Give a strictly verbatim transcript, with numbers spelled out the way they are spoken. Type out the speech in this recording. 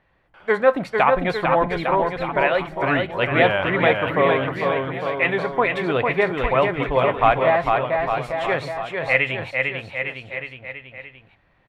There's nothing stopping us from more people, but I like three. Like, we have three microphones, and there's a point, too, like, if you have twelve people on a podcast, it's just editing, editing, editing, editing, editing, editing.